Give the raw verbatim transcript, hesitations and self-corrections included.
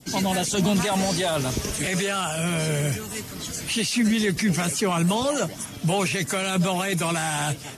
Pendant la Seconde Guerre mondiale? Eh bien, euh, j'ai subi l'occupation allemande. Bon, j'ai collaboré dans la